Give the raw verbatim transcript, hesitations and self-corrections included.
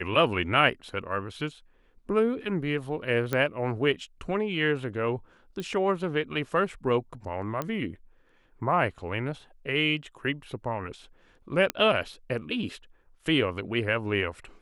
"A lovely night," said Armistice, "blue and beautiful as that on which, twenty years ago, the shores of Italy first broke upon my view. My Calenus, age creeps upon us. Let us, at least, feel that we have lived."